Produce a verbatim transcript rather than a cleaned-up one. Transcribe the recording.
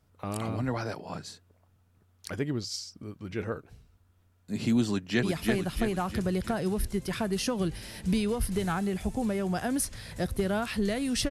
Uh, I wonder why that was. I think he was legit hurt. He was legit. يحيد حفيظ عقب لقاء وفد اتحاد الشغل بوفد عن الحكومة يوم أمس اقتراح لا يشارك